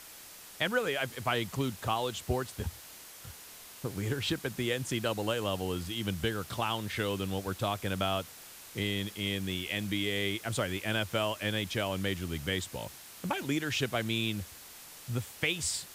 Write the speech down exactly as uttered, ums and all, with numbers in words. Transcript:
And really, if I include college sports, the, the leadership at the N C double A level is even bigger clown show than what we're talking about in, in the N B A, I'm sorry, the N F L, N H L, and Major League Baseball. And by leadership, I mean the face